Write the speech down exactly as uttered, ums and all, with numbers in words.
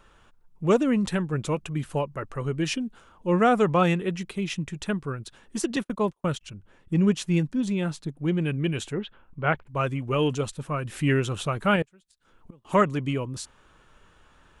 Whether intemperance ought to be fought by prohibition, or rather by an education to temperance, is a difficult question, in which the enthusiastic women and ministers, backed by the well-justified fears of psychiatrists, will hardly be on the side.